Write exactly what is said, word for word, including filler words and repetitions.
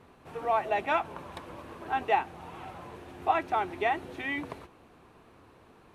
The right leg up and down. Five times again. Two,